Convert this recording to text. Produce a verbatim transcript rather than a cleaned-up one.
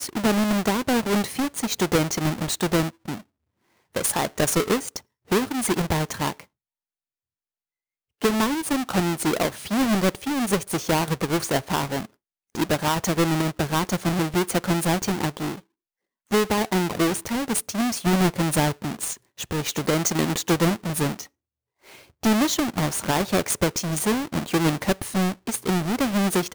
übernehmen dabei rund vierzig Studentinnen und Studenten. Weshalb das so ist, hören Sie im Beitrag. Gemeinsam kommen sie auf vierhundertvierundsechzig Jahre Berufserfahrung, die Beraterinnen und Berater von Helvetia Consulting A G, wobei ein Großteil des Teams Junior Consultants, sprich Studentinnen und Studenten sind. Die Mischung aus reicher Expertise und jungen Köpfen ist in jeder Hinsicht